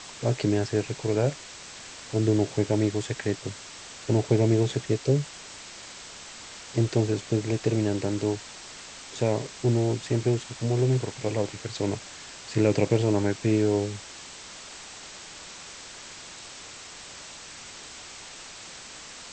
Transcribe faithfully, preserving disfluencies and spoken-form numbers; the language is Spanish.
¿A qué me hace recordar? Cuando uno juega amigo secreto. Uno juega amigo secreto, entonces pues le terminan dando, o sea, uno siempre busca como lo mejor para la otra persona. Si la otra persona me pidió,